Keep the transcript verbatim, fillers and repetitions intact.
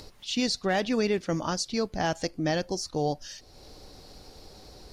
She has graduated from Osteopathic Medical School.